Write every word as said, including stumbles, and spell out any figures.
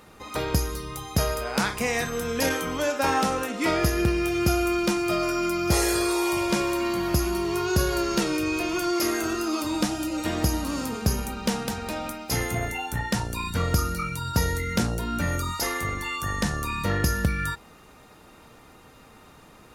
I can't live without you.